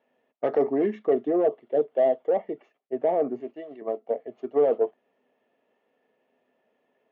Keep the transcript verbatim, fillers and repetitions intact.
Aga kui ükskord jõuabki kätte aeg krahhiks, ei tähenda see tingimata, et see tuleb